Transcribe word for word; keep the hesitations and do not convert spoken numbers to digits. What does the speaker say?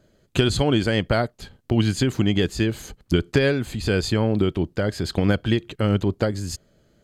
Quels sont les impacts positifs ou négatifs de telle fixation de taux de taxe? Est-ce qu'on applique un taux de taxe